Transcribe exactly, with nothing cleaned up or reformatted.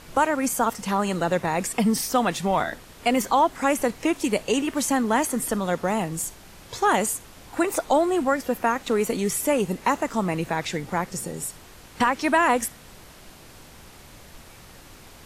buttery soft Italian leather bags, and so much more. And is all priced at fifty to eighty percent less than similar brands. Plus, Quince only works with factories that use safe and ethical manufacturing practices. Pack your bags.